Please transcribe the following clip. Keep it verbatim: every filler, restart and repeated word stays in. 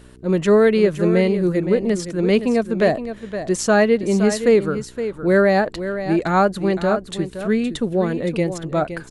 A majority of the men who had witnessed the making of the bet decided in his favor, whereat the odds went up to three to one against Buck.